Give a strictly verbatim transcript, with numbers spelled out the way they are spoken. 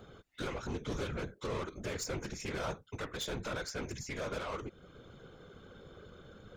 La magnitud del vector de excentricidad representa la excentricidad de la órbita.